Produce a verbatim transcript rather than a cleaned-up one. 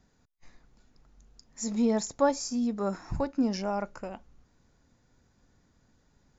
сбер спасибо хоть не жарко